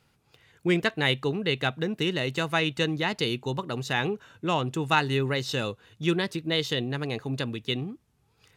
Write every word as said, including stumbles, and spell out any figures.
Nguyên tắc này cũng đề cập đến tỷ lệ cho vay trên giá trị của bất động sản Loan to Value Ratio United Nations năm hai không một chín.